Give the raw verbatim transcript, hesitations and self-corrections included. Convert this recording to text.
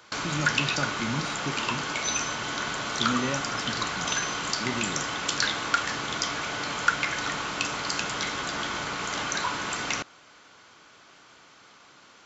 Plusieurs décharges de mousse toxiques se mêlèrent à son cauchemar, l'éveillèrent.